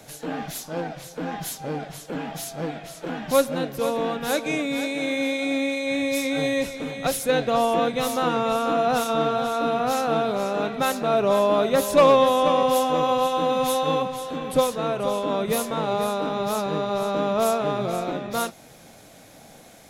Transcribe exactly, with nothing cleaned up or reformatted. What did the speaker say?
حزن تو نگیر از صدای من، من برای تو، تو برای من.